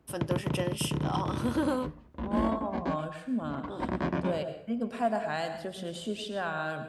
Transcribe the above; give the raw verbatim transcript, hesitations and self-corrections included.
分都是真实的啊。哦，是吗？嗯。对，那个拍的还就是叙事啊，